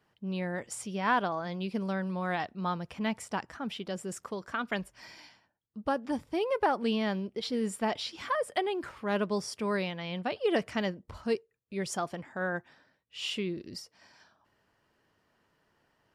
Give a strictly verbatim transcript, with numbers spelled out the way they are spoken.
near Seattle. And you can learn more at mama connects dot com. She does this cool conference. But the thing about Leanne is that she has an incredible story, and I invite you to kind of put yourself in her shoes.